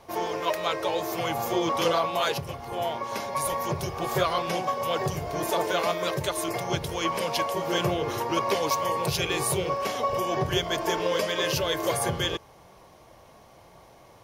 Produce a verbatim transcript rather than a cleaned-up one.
Normal car au fond il faut de la maille, je comprends. Disons qu'il faut tout pour faire un monde. Moi le tout pousse à faire un meurtre car ce tout est trop immonde. J'ai trouvé long le temps où je me rongeais les ongles pour oublier mes démons, aimer les gens et faire s'aimer les...